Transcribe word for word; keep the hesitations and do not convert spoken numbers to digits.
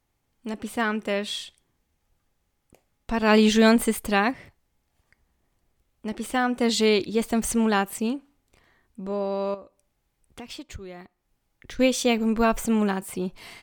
Napisałam też paraliżujący strach. Napisałam też, że jestem w symulacji, bo tak się czuję. Czuję się, jakbym była w symulacji.